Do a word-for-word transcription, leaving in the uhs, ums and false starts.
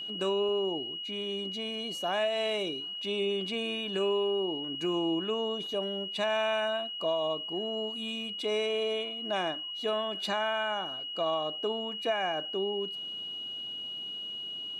đồ chi chi sai chi chi lu ru lu xiong cha có cú y chế nè xiong cha có tu cha tu